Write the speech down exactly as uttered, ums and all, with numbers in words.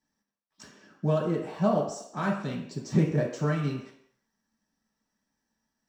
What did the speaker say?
Well, it helps, I think, to take that training